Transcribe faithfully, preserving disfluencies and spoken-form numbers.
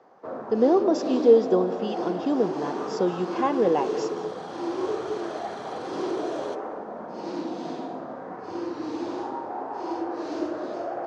The male mosquitoes don't feed on human blood, so you can relax.